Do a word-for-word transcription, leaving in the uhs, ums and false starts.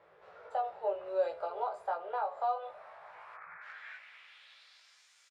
Trong hồn người có ngọn sóng nào không?